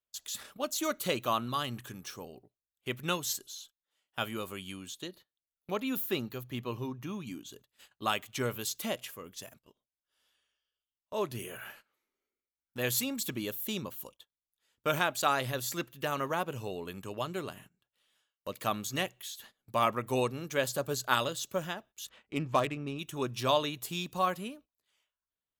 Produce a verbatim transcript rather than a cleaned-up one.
asks, what's your take on mind control, hypnosis? Have you ever used it? What do you think of people who do use it, like Jervis Tetch, for example? Oh dear. There seems to be a theme afoot. Perhaps I have slipped down a rabbit hole into Wonderland. What comes next? Barbara Gordon dressed up as Alice, perhaps, inviting me to a jolly tea party?